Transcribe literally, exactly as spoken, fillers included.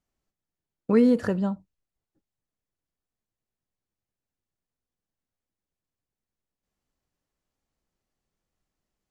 Oui, très bien.